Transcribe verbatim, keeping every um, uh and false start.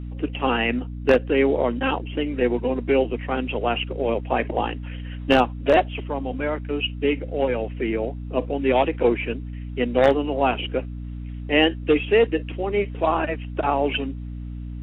the time that they were announcing they were going to build the Trans-Alaska Oil Pipeline. Now, that's from America's big oil field up on the Arctic Ocean in northern Alaska. And they said that twenty-five thousand